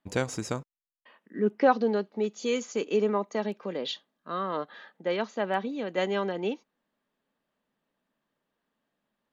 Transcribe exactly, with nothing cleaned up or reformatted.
C'est ça? Le cœur de notre métier, c'est élémentaire et collège, hein, heu, d'ailleurs ça varie, heu, d'année en année.